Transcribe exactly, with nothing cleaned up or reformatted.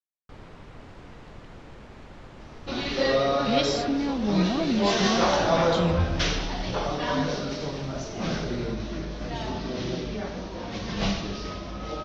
Песня «Луна ночной пути».